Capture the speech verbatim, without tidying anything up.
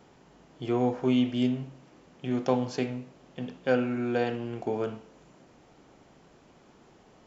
Yeo Hwee Bin EU Tong Sen and Elangovan